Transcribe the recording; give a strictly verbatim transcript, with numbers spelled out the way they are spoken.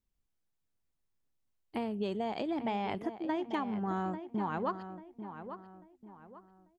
À vậy là ý là bà thích lấy chồng ờ, ngoại quốc.